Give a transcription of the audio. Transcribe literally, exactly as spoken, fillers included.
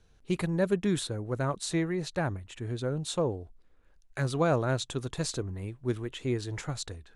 he can never do so without serious damage to his own soul, as well as to the testimony with which he is entrusted.